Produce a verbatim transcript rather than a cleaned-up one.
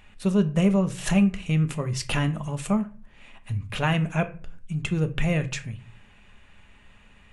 So the devil thanked him for his kind offer and climbed up into the pear tree.